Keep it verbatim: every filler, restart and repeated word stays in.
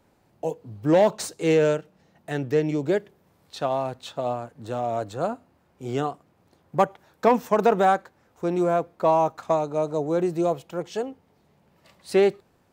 blocks air, and then you get cha, cha, ja, ja, ya. But come further back, when you have ka, kha, ga, ga, where is the obstruction? Say